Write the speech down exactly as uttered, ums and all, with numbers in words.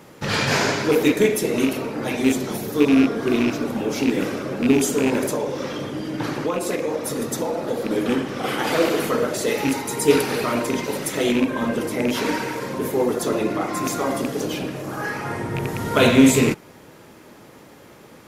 With the good technique, I used a full range of motion there, no swinging at all. Once I got to the top of movement, I held it for about a second to take advantage of time under tension before returning back to the starting position. By using